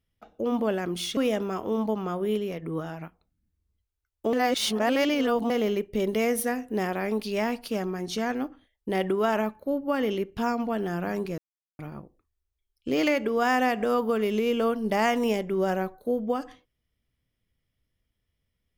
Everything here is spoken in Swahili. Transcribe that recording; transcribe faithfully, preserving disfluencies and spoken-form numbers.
umbo la mshale ya maumbo mawili ya duara. Umbo la mshale lilipendeza na rangi yake ya manjano na duara kubwa lilipambwa na rangi ya zambarau. Lile duara dogo lililo ndani ya duara kubwa